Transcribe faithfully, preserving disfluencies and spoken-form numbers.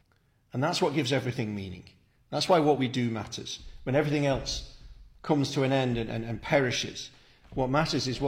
And that's what gives everything meaning. That's why what we do matters. When everything else comes to an end and, and, and perishes, what matters is what